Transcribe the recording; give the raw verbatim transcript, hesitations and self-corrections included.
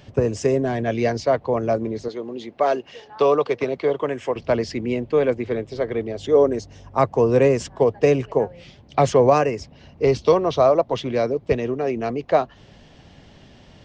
del SENA en alianza con la administración municipal, todo lo que tiene que ver con el fortalecimiento de las diferentes agremiaciones, ACODRES, COTELCO, ASOBARES. Esto nos ha dado la posibilidad de obtener una dinámica